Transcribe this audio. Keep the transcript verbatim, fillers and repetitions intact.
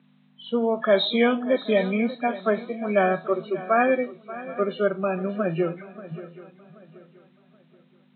Su vocación de pianista fue estimulada por su padre y por su hermano mayor.